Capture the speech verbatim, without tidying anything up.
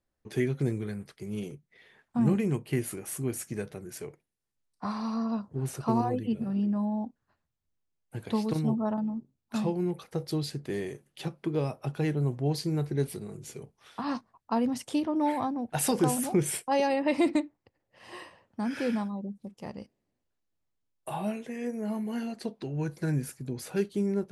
低学年ぐらいの時に、はい。海苔のケースがすごい好きだったんですよ。ああ、大阪かわいいの海苔が。りのなんか動物の人の柄の。はい。顔の形をしてて、キャップが赤色の帽子になってるやつなんですよ。あ、ありました。黄色のあのあ、そうです、そうお顔の。です。はいはいはい。なんていう名前でしたっけ、あれ。あれ、名前はちょっと覚えてないんですけど、最近になって